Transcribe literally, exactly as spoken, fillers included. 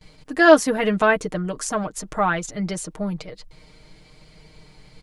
The girls who had invited them looked somewhat surprised and disappointed.